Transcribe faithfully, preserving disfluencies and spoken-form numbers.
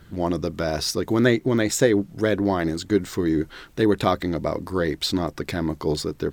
one of the best. Like when they when they say red wine is good for you, they were talking about grapes, not the chemicals that they're